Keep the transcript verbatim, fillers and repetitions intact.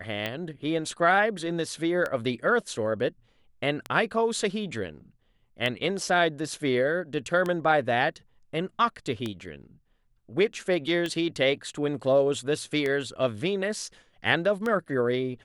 hand, he inscribes in the sphere of the Earth's orbit an icosahedron, and inside the sphere, determined by that, an octahedron, which figures he takes to enclose the spheres of Venus and of Mercury